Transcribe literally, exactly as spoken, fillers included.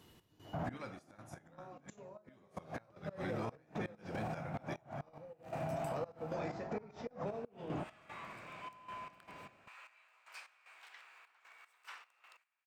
Più la distanza è grande, più la falcata del corridore tende a diventare radente.